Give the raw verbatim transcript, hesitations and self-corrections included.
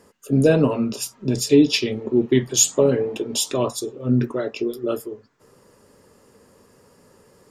From then on, the teaching will be postponed and start at undergraduate level.